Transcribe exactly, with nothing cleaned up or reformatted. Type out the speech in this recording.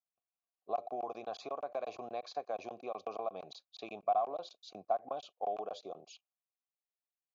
La coordinació requereix un nexe que ajunti els dos elements, siguin paraules, sintagmes o oracions.